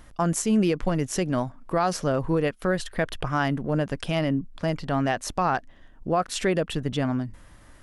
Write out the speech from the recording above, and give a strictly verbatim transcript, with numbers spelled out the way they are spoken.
On seeing the appointed signal, Groslow, who had at first crept behind one of the cannon planted on that spot, walked straight up to the gentleman.